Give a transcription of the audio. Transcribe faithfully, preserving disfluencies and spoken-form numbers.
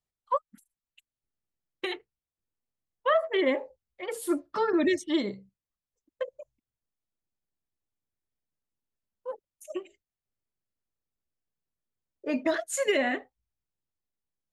え、マジで？え、すっごい嬉しい。え、ガチで？